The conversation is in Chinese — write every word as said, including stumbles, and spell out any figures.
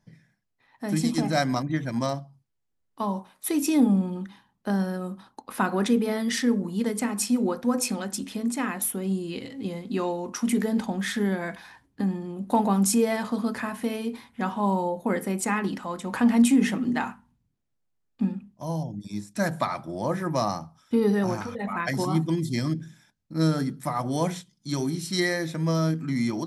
呃，最现在近在忙些什么？哦，最近呃，法国这边是五一的假期，我多请了几天假，所以也有出去跟同事嗯逛逛街、喝喝咖啡，然后或者在家里头就看看剧什么的。嗯，哦，你在法国是吧？对对对，我住啊，在法法兰西国。风情。呃，法国是有一些什么旅游